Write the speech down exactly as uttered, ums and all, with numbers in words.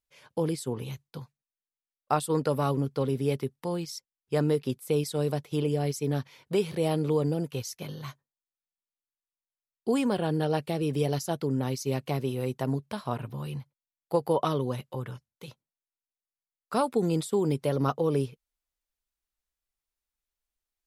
oli suljettu. Asuntovaunut oli viety pois ja mökit seisoivat hiljaisina vehreän luonnon keskellä. Uimarannalla kävi vielä satunnaisia kävijöitä, mutta harvoin. Koko alue odotti. Kaupungin suunnitelma oli